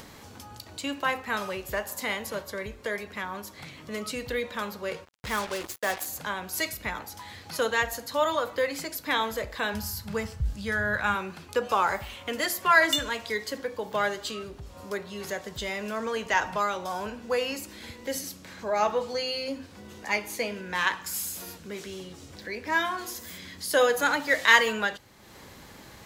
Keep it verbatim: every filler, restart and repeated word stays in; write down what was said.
two five pound weights, that's ten, so that's already thirty pounds, and then two three pounds weight pound weights, that's um, six pounds. So that's a total of thirty-six pounds that comes with your um, the bar. And this bar isn't like your typical bar that you would use at the gym. Normally that bar alone weighs. This is probably, I'd say max maybe three pounds. So it's not like you're adding much.